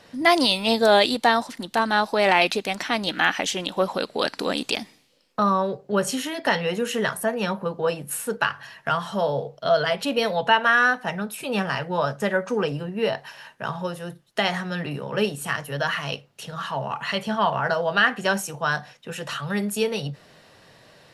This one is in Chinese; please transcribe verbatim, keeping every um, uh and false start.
那你那个一般你爸妈会来这边看你吗？还是你会回国多一点？嗯，我其实感觉就是两三年回国一次吧，然后呃来这边，我爸妈反正去年来过，在这儿住了一个月，然后就带他们旅游了一下，觉得还挺好玩儿，还挺好玩儿的。我妈比较喜欢就是唐人街那一